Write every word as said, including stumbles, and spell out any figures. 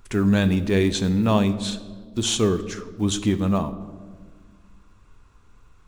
After many days and nights, the search was given up.